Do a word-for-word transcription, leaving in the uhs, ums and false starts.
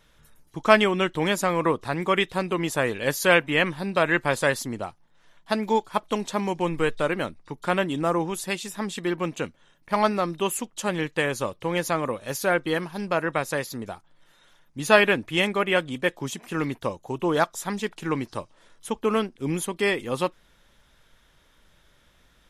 북한이 오늘 동해상으로 단거리 탄도미사일 에스알비엠 한 발을 발사했습니다. 한국합동참모본부에 따르면 북한은 이날 오후 세 시 삼십일 분쯤 평안남도 숙천 일대에서 동해상으로 에스알비엠 한 발을 발사했습니다. 미사일은 비행거리 약 이백구십 킬로미터, 고도 약 삼십 킬로미터, 속도는 음속의 여섯